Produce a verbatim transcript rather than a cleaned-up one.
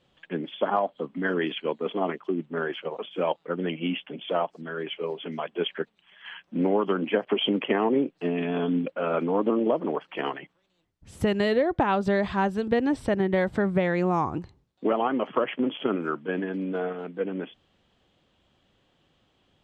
and south of Marysville. It does not include Marysville itself, but everything east and south of Marysville is in my district. Northern Jefferson County and uh, northern Leavenworth County. Senator Bowser hasn't been a senator for very long. Well, I'm a freshman senator. Been in uh, been in this